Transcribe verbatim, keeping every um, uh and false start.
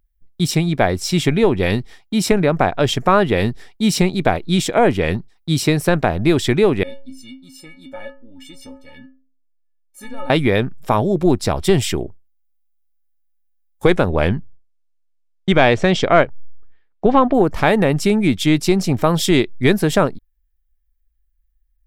一千一百七十六人、一千两百二十八人、一千一百一十二人、一千三百六十六人以及一千一百五十九人。资料来源：法务部矫正署。回本文一百三十二，国防部台南监狱之监禁方式原则上